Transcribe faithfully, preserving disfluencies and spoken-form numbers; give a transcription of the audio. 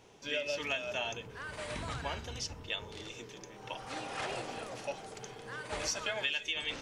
sull'altare. Quanto ne sappiamo di, di Pop? Oh, ne sappiamo relativamente